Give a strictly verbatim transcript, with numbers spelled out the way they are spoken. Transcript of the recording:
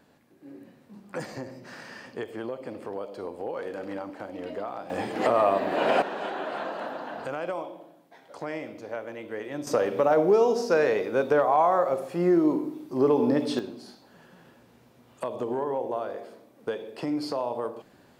If you're looking for what to avoid, I mean, I'm kind of your guy. Um, and I don't claim to have any great insight, but I will say that there are a few little niches of the rural life that Kingsolver